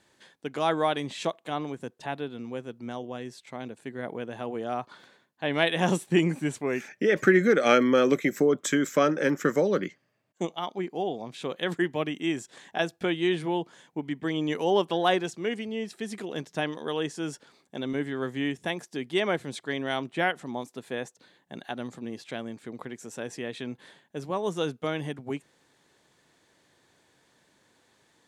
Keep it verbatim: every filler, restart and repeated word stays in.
The guy riding shotgun with a tattered and weathered Melways, trying to figure out where the hell we are. Hey, mate, how's things this week? Yeah, pretty good. I'm uh, looking forward to fun and frivolity. Aren't we all? I'm sure everybody is. As per usual, we'll be bringing you all of the latest movie news, physical entertainment releases, and a movie review. Thanks to Guillermo from Screen Realm, Jarrett from Monster Fest, and Adam from the Australian Film Critics Association, as well as those bonehead week.